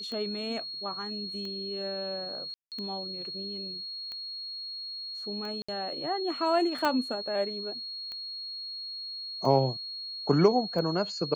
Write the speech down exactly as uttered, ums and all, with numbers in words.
شيماء، وعندي فاطمة ونرمين سمية، يعني حوالي خمسة تقريبا. اه كلهم كانوا نفس